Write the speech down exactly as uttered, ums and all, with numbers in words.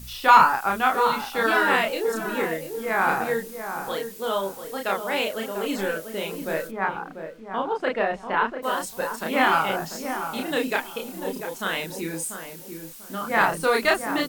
shot. I'm not really sure. Yeah, it was weird. It was yeah, a weird, yeah. like little, like a ray, like a laser thing, but yeah, but yeah. almost like a staff blast, but tiny. Yeah, and yeah. even though he got hit multiple times, he was, he was not. Yeah, dead. So I guess yeah.